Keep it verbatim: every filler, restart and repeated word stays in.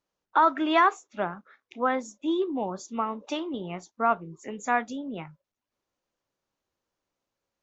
Ogliastra was the most mountainous province in Sardinia.